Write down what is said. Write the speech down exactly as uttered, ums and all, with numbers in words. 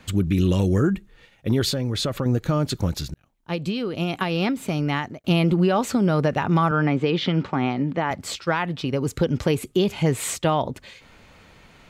would be lowered. And you're saying we're suffering the consequences now. I do. And I am saying that. And we also know that that modernization plan, that strategy that was put in place, it has stalled.